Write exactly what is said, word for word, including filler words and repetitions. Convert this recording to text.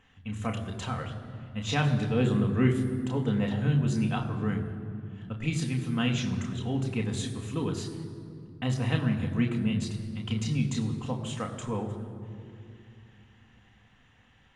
in front of the turret, and shouting to those on the roof, told them that Hearn was in the upper room, a piece of information which was altogether superfluous, as the hammering had recommenced and continued till the clock struck twelve.